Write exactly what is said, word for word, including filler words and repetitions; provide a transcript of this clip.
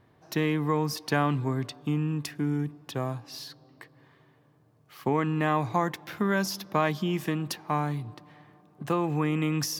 Day rolls downward into dusk, for now hard pressed by eventide, the waning sun